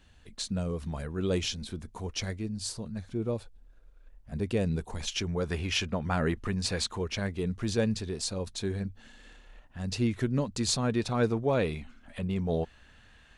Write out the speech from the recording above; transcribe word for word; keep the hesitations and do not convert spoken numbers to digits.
know of my relations with the Korchagins, thought Nekhludov. And again the question whether he should not marry Princess Korchagin presented itself to him, and he could not decide it either way any more.